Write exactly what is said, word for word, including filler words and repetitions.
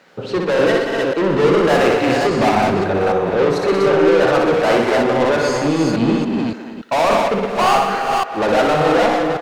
सबसे पहले इन दोनों डायरेक्टरी से बाहर निकलना होगा। उसके लिए हमें यहाँ पे टाइप करना होगा सी डी और फिर पाथ लगाना होगा